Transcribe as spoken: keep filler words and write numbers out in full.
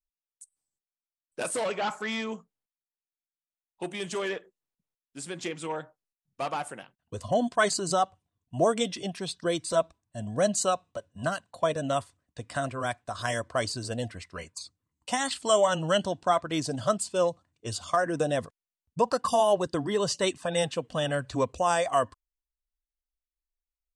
That's all I got for you. Hope you enjoyed it. This has been James Orr. Bye-bye for now. With home prices up, mortgage interest rates up, and rents up, but not quite enough to counteract the higher prices and interest rates. Cash flow on rental properties in Huntsville is harder than ever. Book a call with the Real Estate Financial Planner to apply our